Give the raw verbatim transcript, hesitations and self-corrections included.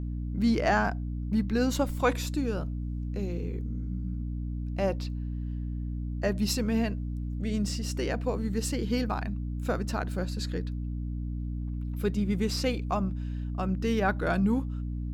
vi er, vi er blevet så frygtstyret, øh, at, at vi simpelthen vi insisterer på, at vi vil se hele vejen, før vi tager det første skridt. Fordi vi vil se, om, om det, jeg gør nu,